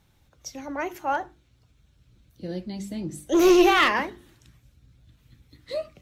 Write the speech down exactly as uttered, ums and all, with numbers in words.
It's not my fault. You like nice things. Yeah.